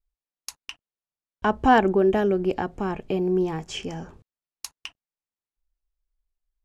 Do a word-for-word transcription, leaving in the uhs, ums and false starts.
Apar go ndalo gi apar en mia achiel.